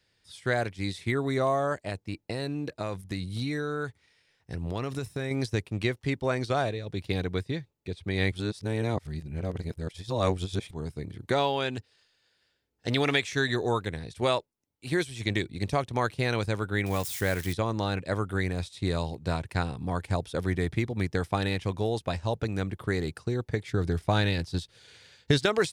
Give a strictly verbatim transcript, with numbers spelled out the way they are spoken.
strategies. Here we are at the end of the year, and one of the things that can give people anxiety, I'll be candid with you, gets me anxious night out for even out there. Where things are going, and you want to make sure you're organized. Well, here's what you can do. You can talk to Mark Hanna with Evergreen Wealth Strategies online at evergreen s t l dot com. Mark helps everyday people meet their financial goals by helping them to create a clear picture of their finances. His number is